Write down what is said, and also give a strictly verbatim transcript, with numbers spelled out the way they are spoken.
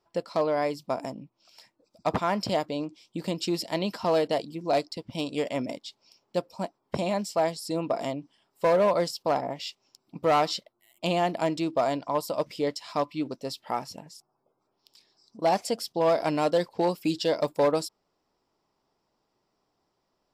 the Colorize button. Upon tapping, you can choose any color that you'd like to paint your image. The pan slash zoom button, photo or splash, brush, and undo button also appear to help you with this process. Let's explore another cool feature of Photoshop.